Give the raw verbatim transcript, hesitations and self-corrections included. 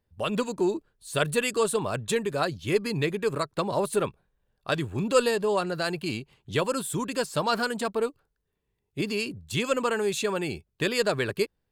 బంధువుకు surgery కోసం అర్జెంటుగా AB negative రక్తం అవసరం, అది ఉందో లేదో అన్నదానికి ఎవరూ సూటిగా సమాధానం చెప్పరు. ఇది జీవనమరణ విషయం అని తెలియదా వీళ్ళకి?